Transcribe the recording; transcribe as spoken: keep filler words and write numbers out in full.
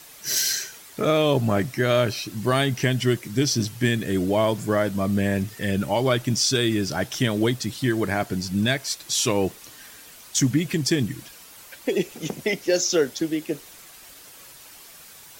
Oh, my gosh. Brian Kendrick, this has been a wild ride, my man. And all I can say is I can't wait to hear what happens next. So, to be continued. Yes, sir. To be continued.